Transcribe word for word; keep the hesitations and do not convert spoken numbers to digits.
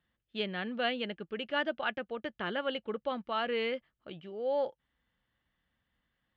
என் நண்பன் எனக்கு பிடிக்காத பாட்ட போட்டு தலைவலி குடுப்பான் பாரு, ஐயோ.